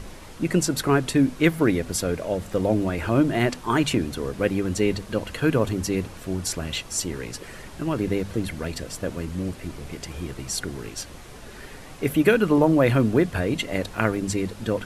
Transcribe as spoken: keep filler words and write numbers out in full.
You can subscribe to every episode of The Long Way Home at iTunes or at radionz.co.nz forward slash series. And while you're there, please rate us. That way more people get to hear these stories. If you go to the Long Way Home webpage at r n z dot